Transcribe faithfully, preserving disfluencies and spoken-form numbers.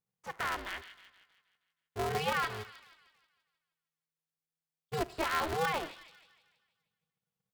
จะตามนะรู้หรือยังหยุดยาวด้วย